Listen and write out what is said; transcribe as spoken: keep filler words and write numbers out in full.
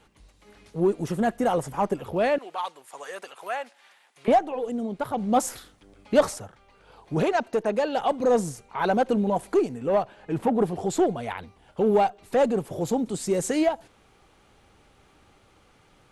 وشفناها كتير على صفحات الاخوان وبعض فضائيات الاخوان بيدعو ان منتخب مصر يخسر. وهنا بتتجلى ابرز علامات المنافقين اللي هو الفجر في الخصومه، يعني هو فاجر في خصومته السياسيه